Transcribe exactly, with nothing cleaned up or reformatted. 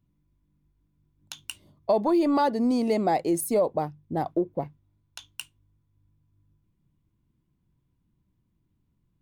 Ọ bụghị mmadụ niile ma esi ọkpa na ụkwa.